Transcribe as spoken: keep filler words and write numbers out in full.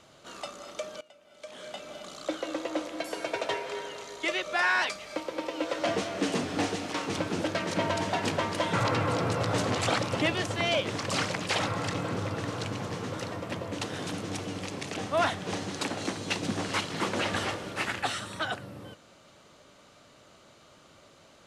Give it back! Give us it! Oh.